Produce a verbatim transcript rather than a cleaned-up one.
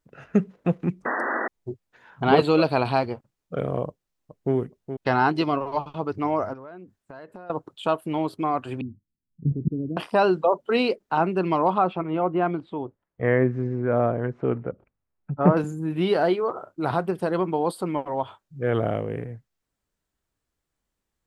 انا عايز اقول بص. لك على حاجه. اه، قول قول. كان عندي مروحه بتنور الوان ساعتها، ما كنتش عارف ان هو اسمها ار جي بي. كنت بدخل ضفري عند المروحه عشان يقعد يعمل صوت. ايش اه ايش الصوت ده؟ اه دي ايوه، لحد تقريبا بوظت المروحه. يا لهوي.